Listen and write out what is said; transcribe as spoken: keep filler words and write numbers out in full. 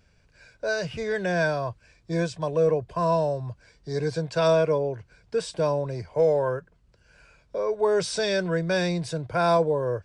Uh, here now is my little poem. It is entitled The Stony Heart. Uh, where sin remains in power,